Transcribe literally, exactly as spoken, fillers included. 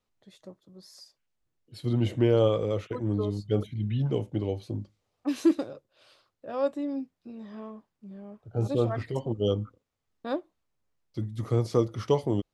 Ich glaube, du bist Es würde mich mehr äh, erschrecken, wenn so furchtlos. ganz viele Bienen auf mir drauf sind. Ja, aber die, ja, ja. Da kannst du Manche halt mag ich gestochen werden. Hä? Du, du kannst halt gestochen werden.